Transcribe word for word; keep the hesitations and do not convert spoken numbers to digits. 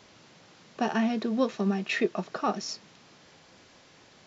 but I had to work for my trip of course